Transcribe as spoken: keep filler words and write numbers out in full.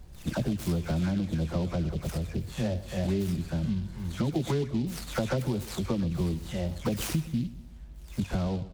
hata ikiweka nani kimekauka likopata sisi wengi sana. Na huko kwetu sakatu wasikusome gold but sisi kitao